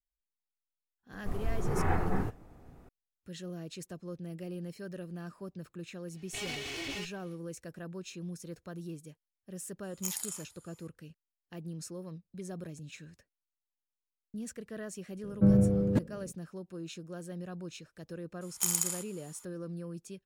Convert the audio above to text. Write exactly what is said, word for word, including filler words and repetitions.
А грязи сколько? Пожилая чистоплотная Галина Федоровна охотно включалась в беседу и жаловалась, как рабочие мусорят в подъезде, рассыпают мешки со штукатуркой. Одним словом, безобразничают. Несколько раз я ходила ругаться, но натыкалась на хлопающих глазами рабочих, которые по-русски не говорили, а стоило мне уйти,